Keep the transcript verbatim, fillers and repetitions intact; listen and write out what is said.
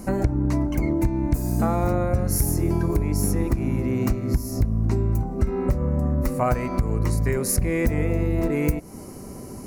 Ah, se tu me seguires, farei todos teus quereres.